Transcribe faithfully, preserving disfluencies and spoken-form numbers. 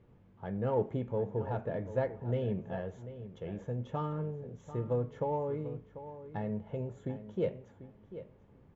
I know people who have the exact name as Jason Chan, Siva Choi, and Heng Swee Keat.